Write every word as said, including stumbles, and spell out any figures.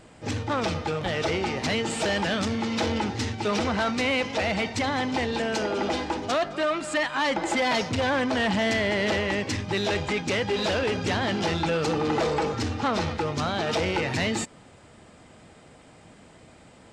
हम तुम्हारे हैं सनम, तुम हमें पहचान लो, ओ तुमसे अच्छा कौन है, दिलो जिगर लो जान लो, हम तुम्हारे हैं।